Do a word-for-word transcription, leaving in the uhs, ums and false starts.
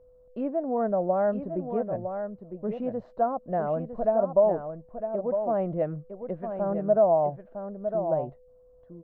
Even were an alarm to be given, were she to stop now and put out a boat, it would find him, if it found him at all, too late.